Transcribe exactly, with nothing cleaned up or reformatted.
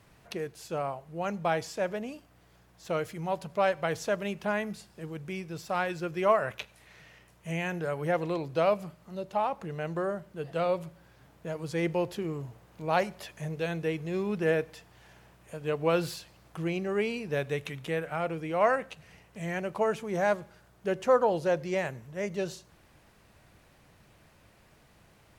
It's uh, one by seventy. So if you multiply it by seventy times, it would be the size of the ark. And uh, we have a little dove on the top. Remember the dove that was able to light, and then they knew that uh, there was greenery that they could get out of the ark. And of course we have the turtles at the end. They just